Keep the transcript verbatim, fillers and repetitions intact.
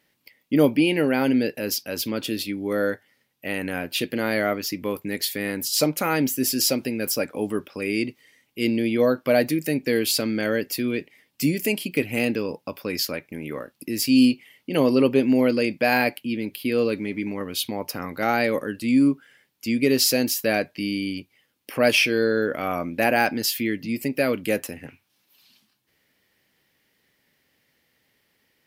you know, being around him as as much as you were, and uh, Chip and I are obviously both Knicks fans. Sometimes this is something that's like overplayed in New York, but I do think there's some merit to it. Do you think he could handle a place like New York? Is he, you know, a little bit more laid back, even keel, like maybe more of a small town guy, or, or do you do you get a sense that the pressure, um, that atmosphere, do you think that would get to him?